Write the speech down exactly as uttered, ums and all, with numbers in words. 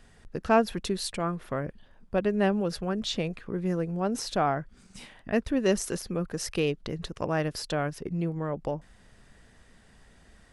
The clouds were too strong for it, but in them was one chink, revealing one star, and through this the smoke escaped into the light of stars innumerable.